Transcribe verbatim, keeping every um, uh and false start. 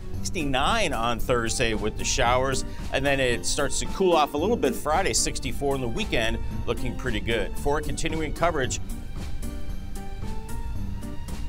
sixty-nine on Thursday with the showers, and then it starts to cool off a little bit Friday, sixty-four in the weekend, looking pretty good. For continuing coverage,